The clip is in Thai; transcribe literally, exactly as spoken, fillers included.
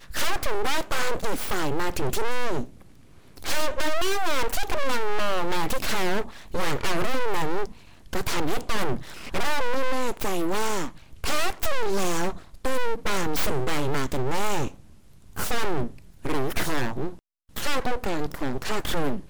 เขาถึงได้ตามอีกฝ่ายมาถึงที่นี่หากบางแม่งานที่กำลังมองมาที่เขาอย่างเอาเรื่องนั้นก็ทำให้ตนเริ่มไม่แน่ใจว่าแท้จริงแล้วต้นตามสิ่งใดมากันแน่คนหรือของข้าต้องการของข้าคืน